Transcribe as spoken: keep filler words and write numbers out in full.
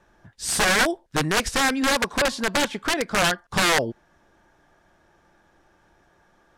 So, the next time you have a question about your credit card, call